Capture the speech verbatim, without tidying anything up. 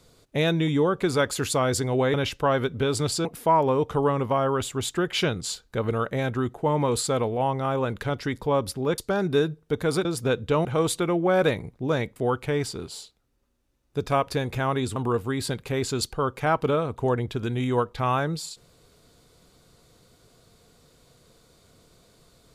And New York is exercising a way Spanish private businesses follow coronavirus restrictions. Governor Andrew Cuomo said a Long Island country club's liquor suspended because it is that don't host at a wedding, linked four cases. The top ten counties' number of recent cases per capita, according to the New York Times.